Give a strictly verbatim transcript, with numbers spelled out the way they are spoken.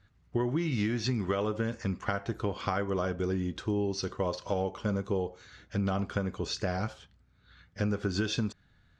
Were we using relevant and practical high reliability tools across all clinical and non-clinical staff and the physicians